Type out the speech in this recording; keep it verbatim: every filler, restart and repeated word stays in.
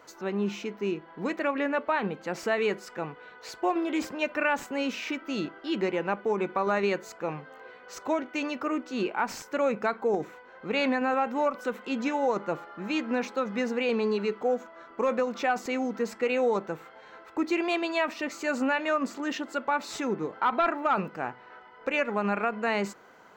нищеты. Вытравлена память о советском. Вспомнились мне красные щиты Игоря на поле половецком. Сколь ты ни крути, а строй каков. Время новодворцев-идиотов. Видно, что в безвремени веков пробил час Иуд Искариотов. В кутерьме менявшихся знамен слышится повсюду. Оборванка! Прервана родная